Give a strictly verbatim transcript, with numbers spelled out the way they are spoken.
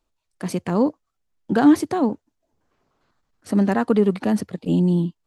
Kasih tahu, nggak ngasih tahu. Sementara aku dirugikan seperti ini.